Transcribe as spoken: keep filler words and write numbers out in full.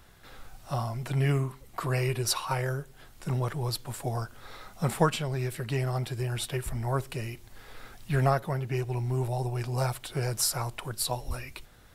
Um, the new grade is higher than what it was before. Unfortunately, if you're getting onto the interstate from Northgate, you're not going to be able to move all the way left to head south towards Salt Lake.